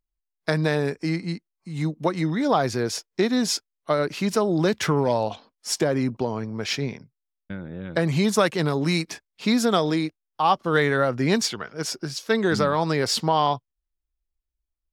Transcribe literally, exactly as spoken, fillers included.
And then you, you what you realize is it is uh, he's a literal steady blowing machine. Oh, yeah. And he's like an elite, he's an elite operator of the instrument. His, his fingers mm. are only a small